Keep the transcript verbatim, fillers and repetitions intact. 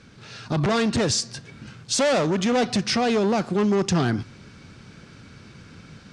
A blind test. Sir, would you like to try your luck one more time?